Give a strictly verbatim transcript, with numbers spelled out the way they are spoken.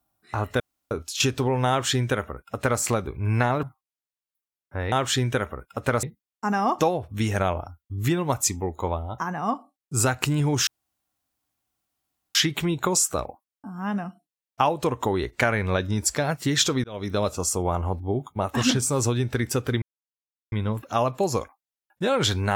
A teraz, čiže to bol najlepší interpret. A teraz sleduj. Najlep... Hej, najlepší interpret. A teraz ano. To vyhrala Vilma Cibulková. Ano. Za knihu Šikmý kostel. Áno. Autorkou je Karin Lednická, tiež to vydal vydavateľstvo One Hot Book. Má to šestnásť hodín tridsaťtri minút, ale pozor. Nielenže na